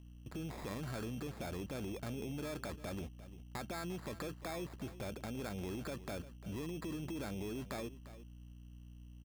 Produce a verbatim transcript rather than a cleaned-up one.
इथून शेण हाडून ते सारयताली आनी उमऱ्यार काडटाली. आतां आमी फकत टायल्स पुसतात आनी रांगोळी काडटात, जेणे करून ती रांगोळी टायल्स